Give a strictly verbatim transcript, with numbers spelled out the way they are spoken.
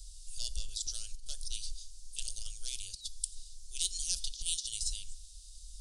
elbow is drawn correctly in a long radius. We didn't have to change anything.